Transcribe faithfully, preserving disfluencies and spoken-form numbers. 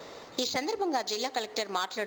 ఈ సందర్భంగా జిల్లా కలెక్టర్ మాట్లాడుతూ